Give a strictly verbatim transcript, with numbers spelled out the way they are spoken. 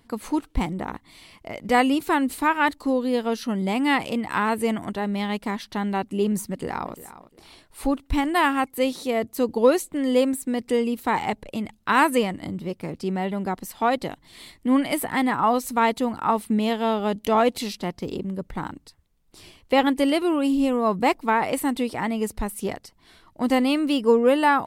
Foodpanda. Da liefern Fahrradkuriere schon länger in Asien und Amerika Standard-Lebensmittel aus. Foodpanda hat sich äh, zur größten Lebensmittelliefer-App in Asien entwickelt. Die Meldung gab es heute. Nun ist eine Ausweitung auf mehrere deutsche Städte eben geplant. Während Delivery Hero weg war, ist natürlich einiges passiert. Unternehmen wie Gorillas